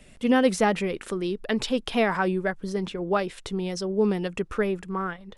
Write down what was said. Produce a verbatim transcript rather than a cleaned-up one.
Do not exaggerate, Philippe, and take care how you represent your wife to me as a woman of depraved mind.